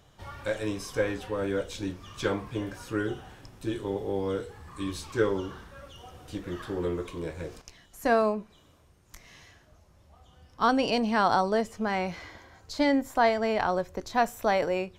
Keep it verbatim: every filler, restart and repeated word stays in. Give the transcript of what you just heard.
at any stage while you're actually jumping through, Do you, or, or are you still keeping tall and looking ahead? So on the inhale, I'll lift my chin slightly, I'll lift the chest slightly,